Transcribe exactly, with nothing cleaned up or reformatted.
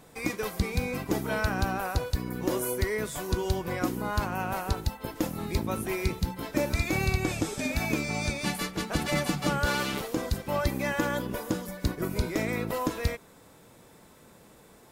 Eu vim comprar, você jurou me amar, vim fazer feliz. Até quantos ponhados eu me envolver.